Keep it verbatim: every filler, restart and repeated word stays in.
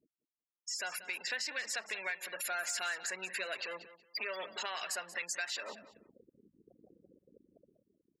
stuff being, especially when it's stuff being read for the first time, because then you feel like you're you're part of something special.